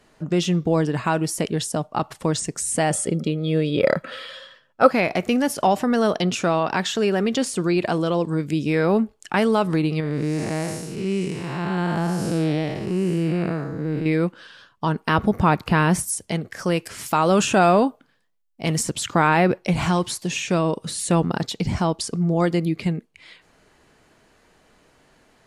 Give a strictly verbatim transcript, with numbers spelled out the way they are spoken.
vision boards and how to set yourself up for success in the new year. Okay, I think that's all for my little intro. Actually, let me just read a little review. I love reading your review on Apple Podcasts, and click follow show and subscribe. It helps the show so much. It helps more than you can